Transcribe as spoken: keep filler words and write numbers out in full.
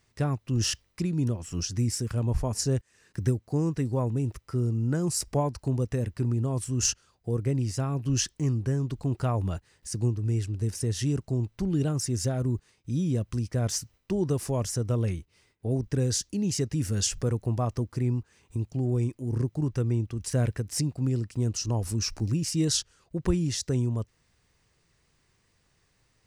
sindicatos criminosos, disse Ramaphosa, que deu conta igualmente que não se pode combater criminosos organizados andando com calma. Segundo o mesmo, deve-se agir com tolerância zero e aplicar-se toda a força da lei. Outras iniciativas para o combate ao crime incluem o recrutamento de cerca de cinco mil e quinhentos novos polícias. O país tem uma